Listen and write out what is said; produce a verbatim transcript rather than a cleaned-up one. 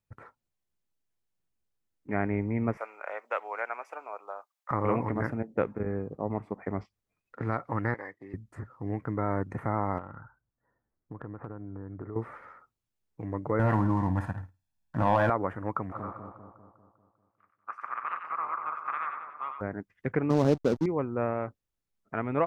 يعني مين مثلا يبدأ بولانا مثلا ولا ولا اه ممكن أونا... مثلا نبدأ بعمر صبحي مثلا؟ لا أونانا أكيد. وممكن بقى الدفاع، ممكن مثلا اندلوف وماجواير ويورو مثلا، لو هو يلعب عشان هو كان مصاب. يعني تفتكر ان هو هيبدأ بيه ولا؟ انا من